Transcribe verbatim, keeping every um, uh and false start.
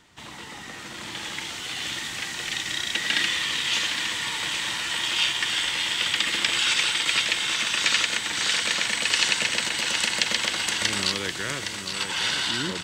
I don't know what I grabbed. I don't know what I grabbed. Mm-hmm.